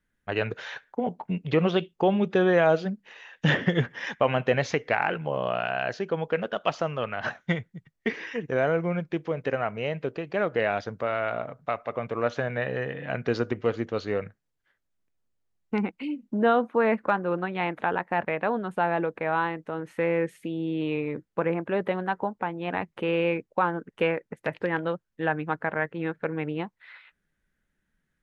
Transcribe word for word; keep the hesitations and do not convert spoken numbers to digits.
Mayando. ¿Cómo- cómo- yo no sé cómo ustedes hacen para mantenerse calmo, así como que no está pasando nada. ¿Le dan algún tipo de entrenamiento? ¿Qué, qué es lo que hacen para controlarse en, eh, ante ese tipo de situaciones? No, pues cuando uno ya entra a la carrera, uno sabe a lo que va. Entonces, si, por ejemplo, yo tengo una compañera que, cuan- que está estudiando la misma carrera que yo, enfermería,